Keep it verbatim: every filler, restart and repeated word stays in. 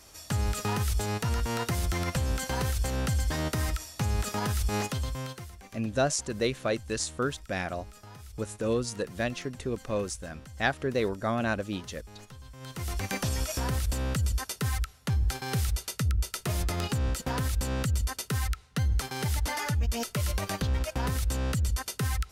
And thus did they fight this first battle with those that ventured to oppose them after they were gone out of Egypt.